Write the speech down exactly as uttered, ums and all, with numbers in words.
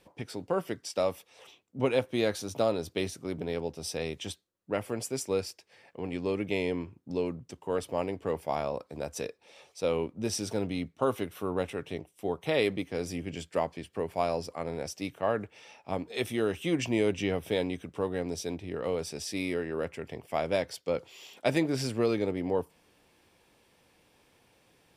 pixel perfect stuff, what F B X has done is basically been able to say, just reference this list, and when you load a game, load the corresponding profile, and that's it. So this is going to be perfect for RetroTink four K because you could just drop these profiles on an S D card. Um, if you're a huge Neo Geo fan, you could program this into your O S S C or your RetroTink five X, but I think this is really going to be more